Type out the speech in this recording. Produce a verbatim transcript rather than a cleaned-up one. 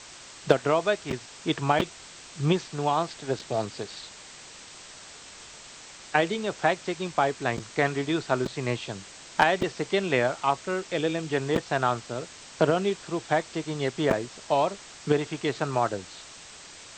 The drawback is it might miss nuanced responses. Adding a fact-checking pipeline can reduce hallucination. Add a second layer after L L M generates an answer, run it through fact-checking A P Is or verification models.